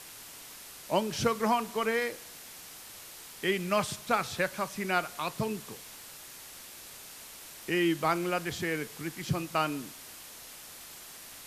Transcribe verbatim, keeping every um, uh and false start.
অংশগ্রহণ করে এই নষ্টা শেখ হাসিনার আতঙ্ক এই বাংলাদেশের কৃতি সন্তান